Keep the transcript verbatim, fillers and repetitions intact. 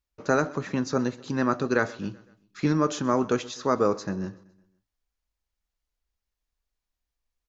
W portalach poświęconych kinematografii film otrzymał dość słabe oceny.